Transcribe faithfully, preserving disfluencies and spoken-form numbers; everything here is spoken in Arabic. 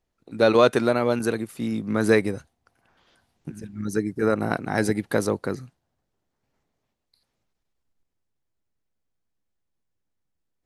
ده الوقت اللي انا بنزل اجيب فيه مزاجي ده. انزل بمزاجي كده، انا انا عايز اجيب كذا وكذا.